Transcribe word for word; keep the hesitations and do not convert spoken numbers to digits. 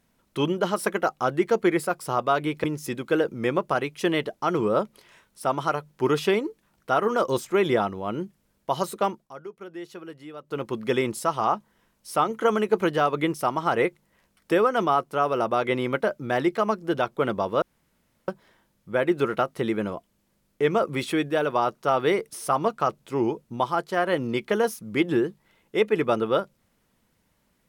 තුන්දහසකට අධික පිරිසක් සහභාගී කරමින් සිදු කළ මෙම පරීක්ෂණයට අනුව සමහරක් පුරුෂයින්, තරුණ ඔස්ට්‍රේලියානුවන්, පහසුකම් අඩු ප්‍රදේශවල ජීවත් වන පුද්ගලයන් සහ සංක්‍රමණික ප්‍රජාවගෙන් සමහරෙක් තෙවන මාත්‍රාව ලබා ගැනීමට මැලිකමක්ද දක්වන බව වැඩිදුරටත් හෙළිවෙනවා. එම විශ්වවිද්‍යාල වාර්තාවේ සමකතෘ මහාචාර්ය නිකලස් බිඩල් ඒ පිළිබඳව